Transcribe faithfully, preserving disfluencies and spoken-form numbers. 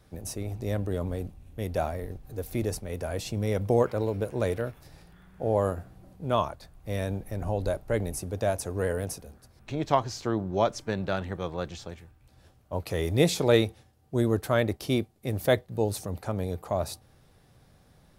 pregnancy. The embryo may, may die, the fetus may die. She may abort a little bit later or not and, and hold that pregnancy, but that's a rare incident. Can you talk us through what's been done here by the legislature? Okay, initially we were trying to keep infectables from coming across